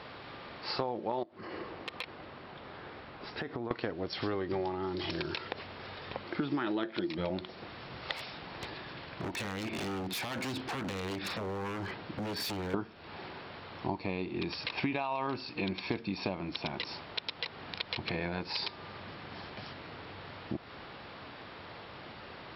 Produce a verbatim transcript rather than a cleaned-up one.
So, well, let's take a look at what's really going on here. Here's my electric bill. Okay, and charges per day for this year, okay, is three dollars and fifty-seven cents. Okay, that's